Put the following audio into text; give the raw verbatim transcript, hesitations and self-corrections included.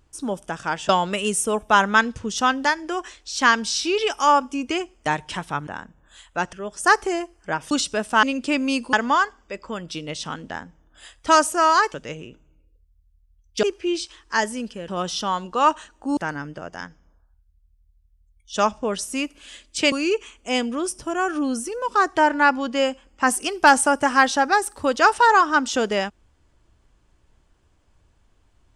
مفتخر شد. جامه‌ای سرخ بر من پوشاندند و شمشیری آب دیده در کفم دادند و رخصت رفت. گوش بفرمایید که میگو فرمان به کنجی نشاندند تا ساعت شدهی. جایی پیش از این که تا شامگاه گوشتنم دادند. شاه پرسید چگویی امروز تو را روزی مقدر نبوده، پس این بساط هر شب از کجا فراهم شده؟